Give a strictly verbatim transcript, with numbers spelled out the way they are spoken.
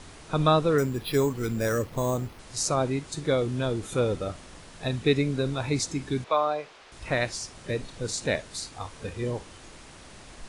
Her mother and the children thereupon decided to go no further, and bidding them a hasty goodbye, Tess bent her steps up the hill.